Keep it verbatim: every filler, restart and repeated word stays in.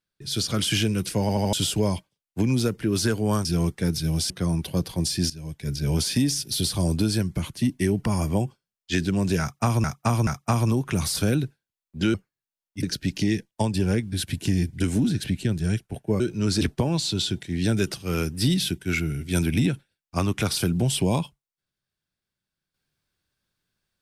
Ce sera le sujet de notre forum ce soir. Vous nous appelez au zéro un zéro quatre zéro six quarante-trois trente-six zéro quatre zéro six. Ce sera en deuxième partie. Et auparavant, j'ai demandé à Arna, Arna, Arnaud Klarsfeld de expliquer en direct, d'expliquer, de vous expliquer en direct pourquoi nos élèves pensent ce qui vient d'être dit, ce que je viens de lire. Arnaud Klarsfeld, bonsoir.